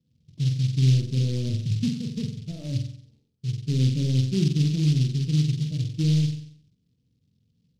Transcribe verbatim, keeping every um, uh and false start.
Este, pero, este, pero sí, cuéntame, cuéntame qué te pareció.